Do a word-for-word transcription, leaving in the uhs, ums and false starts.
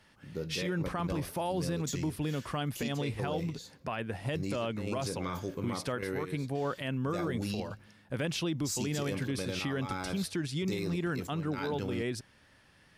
The Sheeran promptly falls in with the Bufalino crime family, held by the head thug Russell, who he starts working for and murdering for. Eventually, Bufalino introduces Sheeran to Teamsters union leader and underworld liaison